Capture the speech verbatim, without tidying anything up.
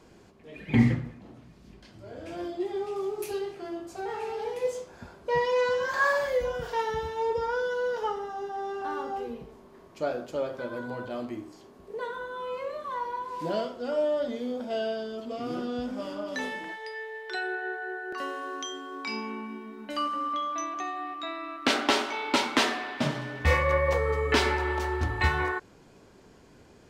Try, try like that, like more downbeats. No, you have. No, no, you have my heart.